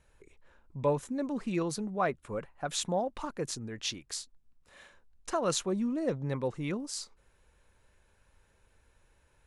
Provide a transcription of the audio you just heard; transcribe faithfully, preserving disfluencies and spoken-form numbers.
Both Nimbleheels and Whitefoot have small pockets in their cheeks. Tell us where you live, Nimbleheels.